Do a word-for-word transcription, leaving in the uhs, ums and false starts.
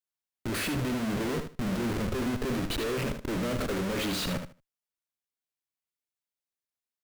Au fil des niveaux, nous devrons éviter des pièges et vaincre le magicien.